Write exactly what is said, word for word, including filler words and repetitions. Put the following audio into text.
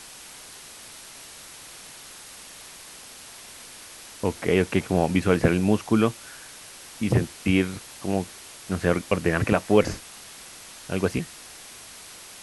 Ok, ok, como visualizar el músculo y sentir como, no sé, ordenar que la fuerza, algo así.